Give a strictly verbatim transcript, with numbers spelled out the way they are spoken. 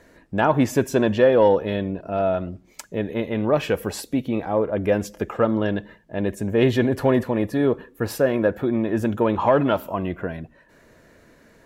Now he sits in a jail in, um, in, in Russia for speaking out against the Kremlin and its invasion in twenty twenty-two, for saying that Putin isn't going hard enough on Ukraine.